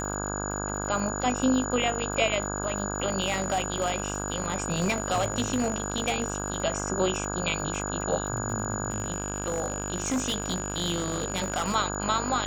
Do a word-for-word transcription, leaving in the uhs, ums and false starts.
なんか昔に比べたら割と値上がりはしてますね。なんか私も劇団四季がすごい好きなんですけど、えっと S 席っていうなんかまあまあまあ